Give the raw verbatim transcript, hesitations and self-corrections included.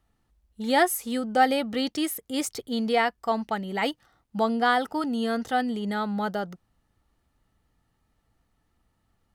यस युद्धले British east India कम्पनीलाई बङ्गालको नियन्त्रण लिन मद्दत